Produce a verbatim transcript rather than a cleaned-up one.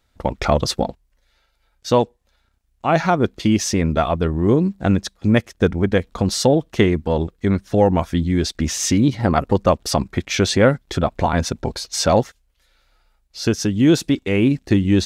on cloud as well. So I have a P C in the other room, and it's connected with a console cable in form of a U S B C, and I put up some pictures here to the appliance box itself. So it's a U S B A to U S